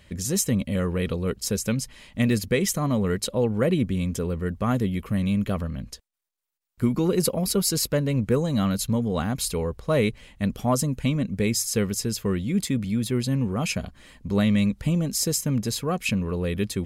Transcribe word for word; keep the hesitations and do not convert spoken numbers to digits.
existing air raid alert systems and is based on alerts already being delivered by the Ukrainian government. Google is also suspending billing on its mobile app store, Play, and pausing payment-based services for YouTube users in Russia, blaming payment system disruption related to